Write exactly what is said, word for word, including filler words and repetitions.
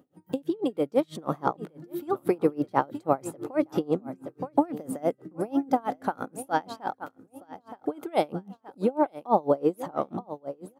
If you need additional help, feel free to reach out to our support team or visit ring dot com slash help. With Ring, you're always home. Always.